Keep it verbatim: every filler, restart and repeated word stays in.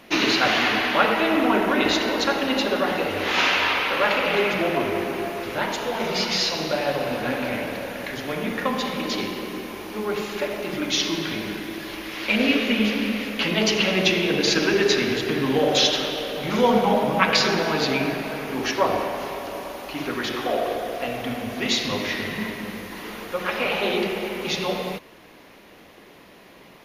What's happening? I bend my wrist. What's happening to the racket head? The racket head is wobbling. That's why this is so bad on the backhand. Because when you come to hit it, you're effectively scooping. Any of the kinetic energy and the solidity has been lost. You are not maximizing your stroke. Keep the wrist cocked and do this motion. The racket head is not